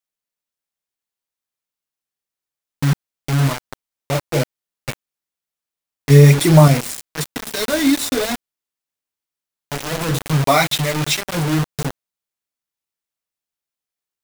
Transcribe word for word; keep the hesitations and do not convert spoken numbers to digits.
É, que mais? Era isso, né? A joga de combate, né? Não tinha